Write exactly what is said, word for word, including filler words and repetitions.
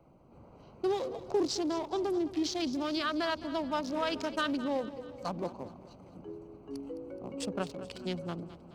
No bo no kurczę, no on do mnie pisze i dzwoni, a Mela to zauważyła i kazała mi go zablokować. O, przepraszam, że się nie znam.